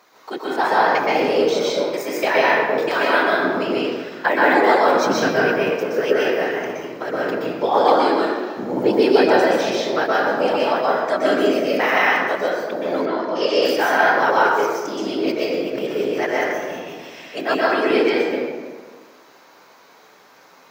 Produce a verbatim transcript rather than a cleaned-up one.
कुछ इस प्यार की आना में अड़ना और शीशा का देख तो सही कर रहे थे और क्योंकि बहुत मूवी की वजह से शीशा बात हो गया और तभी धीरे फैन बस दोनों एक साथ वापस टीवी में देखने के लिए लगा रहे हैं इन अपनी